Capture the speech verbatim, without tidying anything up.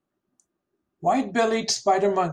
White-bellied spider monkey